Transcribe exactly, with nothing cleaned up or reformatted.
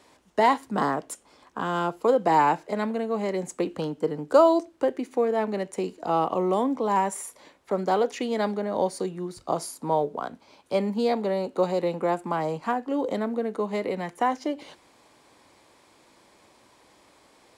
bath mat uh, for the bath, and I'm going to go ahead and spray paint it in gold. But before that, I'm going to take uh, a long glass from Dollar Tree, and I'm going to also use a small one. And here I'm going to go ahead and grab my hot glue, and I'm going to go ahead and attach it.